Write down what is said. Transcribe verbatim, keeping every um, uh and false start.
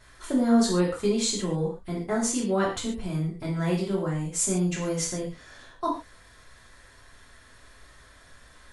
Half an hour's work finished it all, and Elsie wiped her pen and laid it away, saying joyously, "Oh,